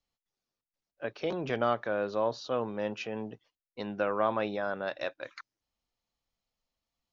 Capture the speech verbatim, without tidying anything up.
A king Janaka is also mentioned in the Ramayana epic.